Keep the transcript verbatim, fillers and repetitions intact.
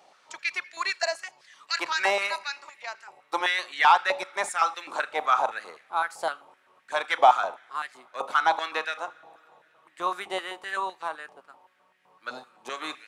चुकी थी पूरी तरह से और कितने बंद हो गया था। तुम्हें याद है कितने साल तुम घर के बाहर रहे? आठ साल। घर के बाहर? हाँ जी। और खाना कौन देता था? जो भी दे देते थे वो खा लेता था। मतलब जो भी